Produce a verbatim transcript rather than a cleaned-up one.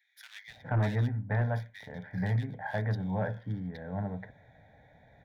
أنا جالي في بالك في بالي حاجة دلوقتي وأنا